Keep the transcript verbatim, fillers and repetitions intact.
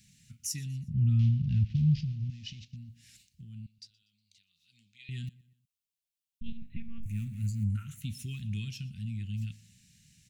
Aktien oder äh, Fonds oder so eine Geschichten und äh, ja, Immobilien. Wir haben also nach wie vor in Deutschland eine geringe